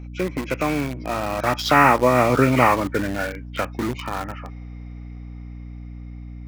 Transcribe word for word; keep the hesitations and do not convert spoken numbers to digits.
ซึ่งผมจะต้องเอ่อรับทราบว่าเรื่องราวมันเป็นยังไงจากคุณลูกค้านะครับ